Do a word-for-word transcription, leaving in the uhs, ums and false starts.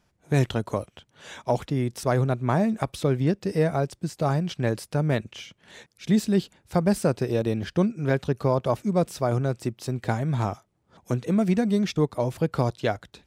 Weltrekord. Auch die zweihundert Meilen absolvierte er als bis dahin schnellster Mensch. Schließlich verbesserte er den Stundenweltrekord auf über zweihundertsiebzehn Kilometer pro Stunde. Und immer wieder ging Sturck auf Rekordjagd.